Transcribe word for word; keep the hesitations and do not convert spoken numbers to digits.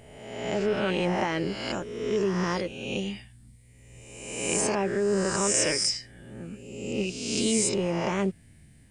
Everyone in the band got really mad at me. They said I ruined the concert. They teased me in band.